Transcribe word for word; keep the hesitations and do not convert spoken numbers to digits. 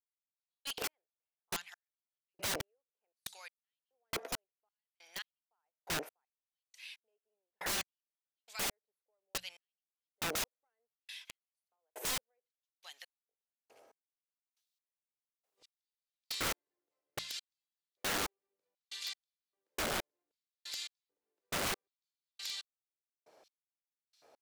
weekend on her W, Kim scored ninety-one point five and ninety-five point five points, making her the only rider to score more than ninety points in both fronts and a solid favorite to win the gold.